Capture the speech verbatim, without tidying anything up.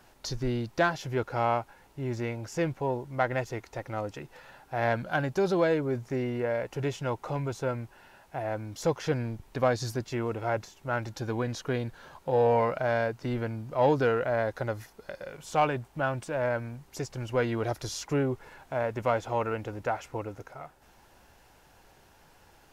to the dash of your car using simple magnetic technology. Um, and it does away with the uh, traditional cumbersome um, suction devices that you would have had mounted to the windscreen, or uh, the even older uh, kind of uh, solid mount um, systems where you would have to screw a device holder into the dashboard of the car.